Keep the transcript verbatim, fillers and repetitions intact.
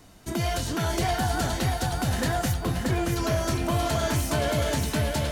Нежная